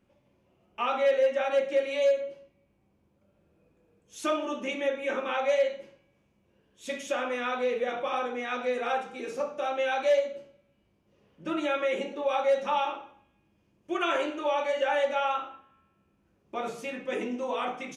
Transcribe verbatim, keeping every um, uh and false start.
आगे ले जाने के लिए, समृद्धि में भी हम आगे, शिक्षा में आगे, व्यापार में आगे, राजकीय सत्ता में आगे। दुनिया में हिंदू आगे था, पुनः हिंदू आगे जाएगा, पर सिर्फ हिंदू आर्थिक